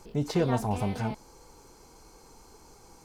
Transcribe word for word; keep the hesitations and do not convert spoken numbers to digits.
นี่เชื่อมมาสองสามครั้ง